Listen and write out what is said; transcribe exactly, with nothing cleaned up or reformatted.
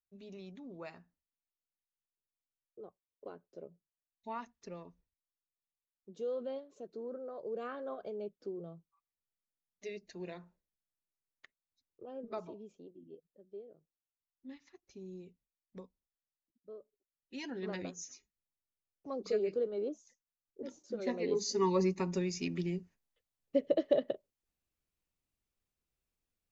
Billy due, No, quattro. quattro, Giove, Saturno, Urano e Nettuno. addirittura. Ma è Vabbè, visi- visibili, davvero? ma infatti, boh, Boh. io non li ho mai Vabbè, visti. Mi manco sa io, tu che, li hai mai visti? no, mi Nessuno li ha sa mai che non visti. sono così tanto visibili.